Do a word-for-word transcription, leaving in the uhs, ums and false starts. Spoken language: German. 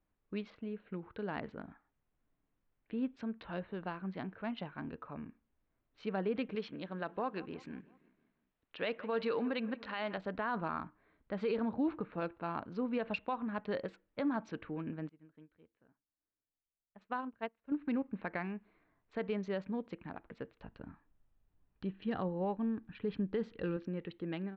Weasley fluchte leise. Wie zum Teufel waren sie an Granger herangekommen? Sie war lediglich in ihrem Labor gewesen. Draco wollte ihr unbedingt mitteilen, dass er da war, dass er ihrem Ruf gefolgt war, so wie er versprochen hatte, es immer zu tun, wenn sie den Ring drehte. Es waren bereits fünf Minuten vergangen, seitdem sie das Notsignal abgesetzt hatte. Die vier Auroren schlichen desillusioniert durch die Menge